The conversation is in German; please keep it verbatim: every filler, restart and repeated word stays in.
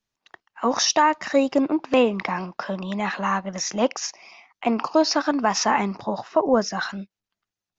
Auch Starkregen und Wellengang können je nach Lage des Lecks einen größeren Wassereinbruch verursachen.